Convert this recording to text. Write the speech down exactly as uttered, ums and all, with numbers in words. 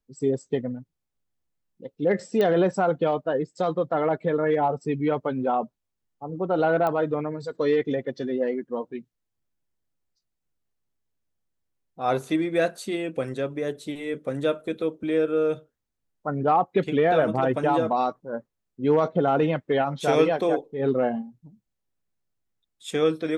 CSK के में। Let's see अगले साल क्या होता है। इस साल तो तगड़ा खेल रही है आरसीबी और पंजाब। हमको तो लग रहा है भाई दोनों में से कोई एक लेके चली जाएगी ट्रॉफी। आरसीबी भी अच्छी है, पंजाब भी अच्छी है। पंजाब के तो प्लेयर पंजाब के ठीक प्लेयर था, है मतलब भाई, क्या पंजाब बात है। युवा खिलाड़ी हैं, प्रियांश चहल आर्या तो क्या खेल रहे हैं। चहल तो देखो